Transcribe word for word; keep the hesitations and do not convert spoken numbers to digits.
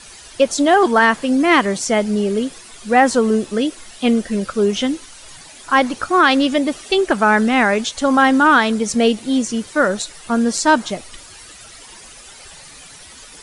"It's no laughing matter," said Neelie, resolutely, in conclusion. "I decline even to think of our marriage till my mind is made easy first on the subject."